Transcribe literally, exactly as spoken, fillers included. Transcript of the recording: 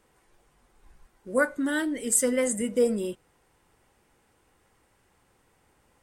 Workman et se laisse dédaigner.